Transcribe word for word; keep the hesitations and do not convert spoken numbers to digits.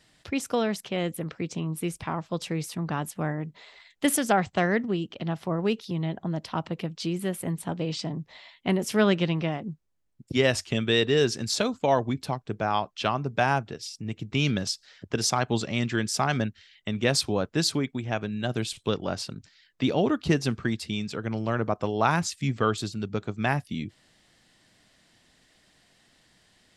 preschoolers, kids, and preteens these powerful truths from God's Word. This is our third week in a four-week unit on the topic of Jesus and salvation, and it's really getting good. Yes, Kimba, it is. And so far, we've talked about John the Baptist, Nicodemus, the disciples Andrew and Simon, and guess what? This week, we have another split lesson. The older kids and preteens are going to learn about the last few verses in the book of Matthew.